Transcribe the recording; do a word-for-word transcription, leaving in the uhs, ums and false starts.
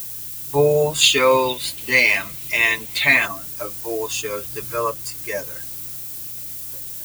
Bull Shoals Dam and town of Bull Shoals developed together.